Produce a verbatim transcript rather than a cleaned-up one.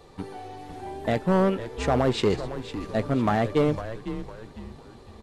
এখন সময় শেষ, এখন মায়াকে